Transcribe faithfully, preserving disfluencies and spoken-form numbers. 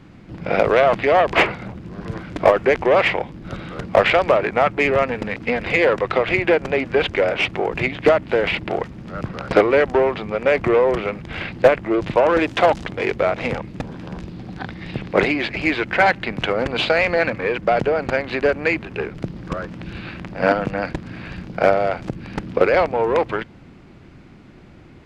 uh, Ralph Yarborough or Dick Russell or somebody not be running in here, because he doesn't need this guy's support. He's got their support. That's right. The liberals and the Negroes and that group have already talked to me about him. But he's he's attracting to him the same enemies by doing things he doesn't need to do. Right. And uh, uh, but Elmo Roper